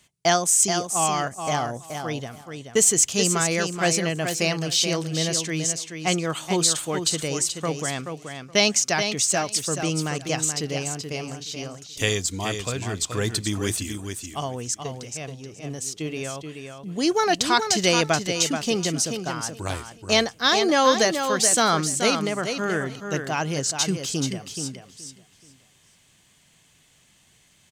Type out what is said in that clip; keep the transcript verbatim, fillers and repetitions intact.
L C R L, Freedom. This is Kay Meyer, President of Family Shield Ministries, and your host for today's program. Thanks, Doctor Seltz, for being my guest today on Family Shield. Kay, it's my pleasure. It's great to be with you. Always good to have you in the studio. We want to talk today about the two kingdoms of God. Right. And I know that for some, they've never heard that God has two kingdoms.